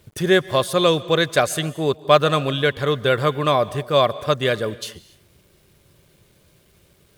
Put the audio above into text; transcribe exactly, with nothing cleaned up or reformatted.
ଏଥିରେ ଫସଲ ଉପରେ ଚାଷୀଙ୍କୁ ଉତ୍ପାଦନ ମୂଲ୍ୟଠାରୁ ଦେଢ଼ଗୁଣ ଅଧିକ ଅର୍ଥ ଦିଆଯାଉଛି ।